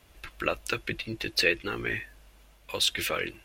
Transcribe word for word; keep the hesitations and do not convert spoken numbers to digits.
Blatter bediente Zeitnahme ausgefallen.